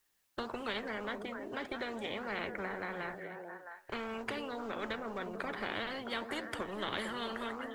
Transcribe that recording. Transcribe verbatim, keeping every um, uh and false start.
Tôi cũng nghĩ là nó chỉ nó chỉ đơn giản là là là là ừm, cái ngôn ngữ để mà mình có thể giao tiếp thuận lợi hơn thôi.